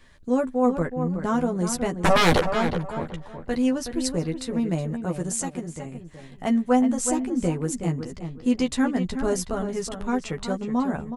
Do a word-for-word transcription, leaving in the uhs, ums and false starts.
Lord Warburton not only spent the night at Gardencourt, but he was persuaded to remain over the second day, and when the second day was ended, he determined to postpone his departure till the morrow.